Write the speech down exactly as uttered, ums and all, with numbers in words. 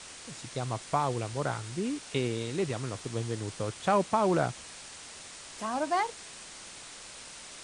si chiama Paola Morandi e le diamo il nostro benvenuto. Ciao Paola! Ciao Roberto!